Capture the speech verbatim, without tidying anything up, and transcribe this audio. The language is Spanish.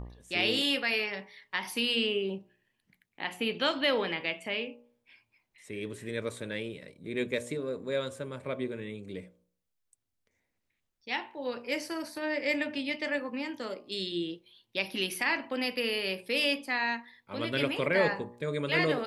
Y ahí, Sí, pues, así, así, dos de una, ¿cachai? sí, pues sí tienes razón ahí. Yo creo que así voy voy a avanzar más rápido con el inglés. Ya, pues eso so- es lo que yo te recomiendo. Y, y agilizar, ponete fecha, A mandar ponete los correos, meta. pues, tengo que mandar Claro, los,